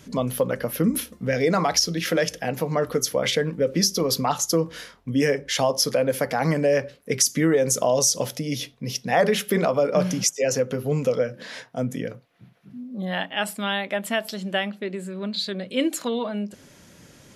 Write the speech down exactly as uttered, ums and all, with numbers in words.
Mann von der K fünf. Verena, magst du dich vielleicht einfach mal kurz vorstellen? Wer bist du, was machst du und wie schaut so deine vergangene Experience aus, auf die ich nicht neidisch bin, aber auch die ich sehr, sehr bewundere an dir? Ja, erstmal ganz herzlichen Dank für diese wunderschöne Intro und